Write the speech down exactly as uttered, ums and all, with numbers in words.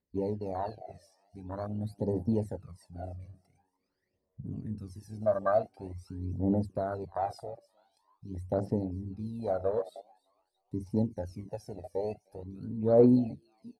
y hay de altas, demoran unos tres días aproximadamente, ¿no? Entonces es normal que si uno está de paso y estás en un día, dos, te sientas, sientas el efecto, ¿no? Yo ahí